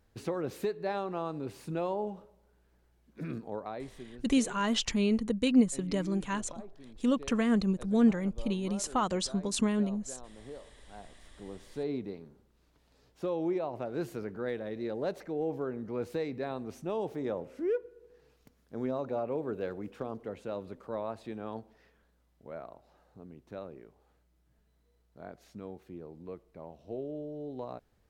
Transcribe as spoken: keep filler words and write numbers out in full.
sort of sit down on the snow or ice. With his eyes trained to the bigness of Devlin Castle, he looked around him with wonder and pity at his father's humble surroundings. That's glissading. So we all thought, this is a great idea. Let's go over and glissade down the snowfield. And we all got over there. We tromped ourselves across, you know. Well, let me tell you, that snowfield looked a whole lot.